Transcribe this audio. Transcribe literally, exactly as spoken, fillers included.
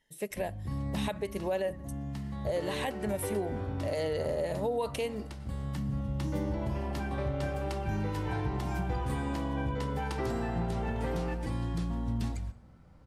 الفكرة حبت الولد لحد ما في يوم هو كان